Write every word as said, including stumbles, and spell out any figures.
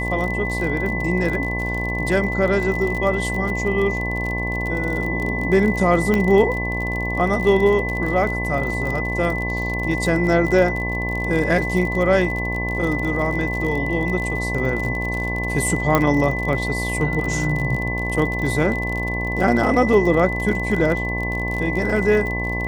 falan çok severim, dinlerim. Cem Karaca'dır, Barış Manço'dur. Ee, benim tarzım bu. Anadolu rock tarzı. Hatta geçenlerde e, Erkin Koray öldü, rahmetli oldu. Onu da çok severdim. Fesübhanallah parçası çok hoş. Çok güzel. Yani Anadolu rock, türküler. E, genelde